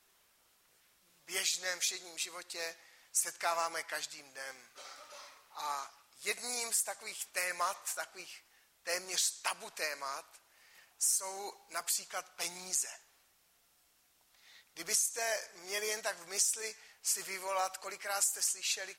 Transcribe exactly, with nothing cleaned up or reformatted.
v běžném všedním životě setkáváme každým dnem. A jedním z takových témat, takových téměř tabu témat, jsou například peníze. Kdybyste měli jen tak v mysli si vyvolat, kolikrát jste slyšeli